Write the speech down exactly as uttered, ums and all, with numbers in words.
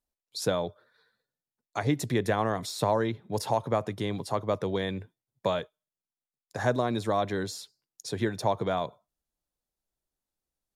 So I hate to be a downer. I'm sorry. We'll talk about the game. We'll talk about the win. But the headline is Rodgers. So here to talk about